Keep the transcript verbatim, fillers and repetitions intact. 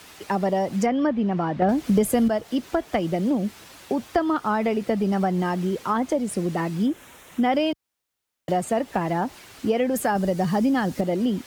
ಅವರ ಜನ್ಮದಿನವಾದ ಡಿಸೆಂಬರ್ ಇಪ್ಪತ್ತೈದನ್ನು ಉತ್ತಮ ಆಡಳಿತ ದಿನವನ್ನಾಗಿ ಆಚರಿಸುವುದಾಗಿ ನರೇಂದ್ರ ಸರ್ಕಾರ ಎರಡು ಸಾವಿರದ ಹದಿನಾಲ್ಕರಲ್ಲಿ